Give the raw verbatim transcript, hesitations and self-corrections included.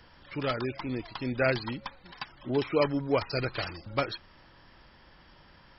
turare su ne cikin daji wasu abubuwa sadaka ne